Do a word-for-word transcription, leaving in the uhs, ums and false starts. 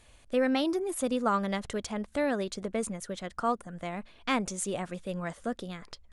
They remained in the city long enough to attend thoroughly to the business which had called them there, and to see everything worth looking at.